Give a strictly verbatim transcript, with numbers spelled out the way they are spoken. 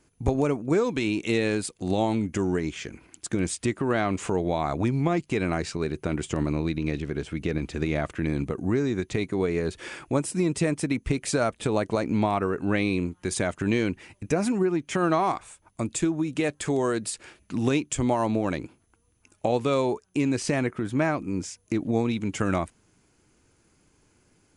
But what it will be is long duration. It's going to stick around for a while. We might get an isolated thunderstorm on the leading edge of it as we get into the afternoon. But really the takeaway is once the intensity picks up to like light and moderate rain this afternoon, it doesn't really turn off until we get towards late tomorrow morning. Although in the Santa Cruz Mountains, it won't even turn off